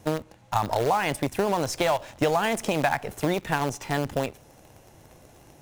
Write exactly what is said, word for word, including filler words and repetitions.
um, Alliance, we threw them on the scale. The Alliance came back at three pounds, ten point